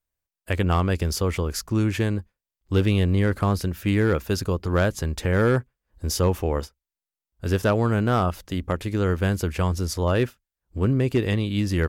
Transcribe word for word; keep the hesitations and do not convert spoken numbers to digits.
economic and social exclusion, living in near constant fear of physical threats and terror, and so forth. As if that weren't enough, the particular events of Johnson's life wouldn't make it any easier